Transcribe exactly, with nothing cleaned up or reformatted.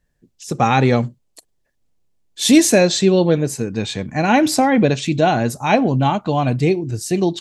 Sabadio. She says she will win this edition. And I'm sorry, but if she does, I will not go on a date with a single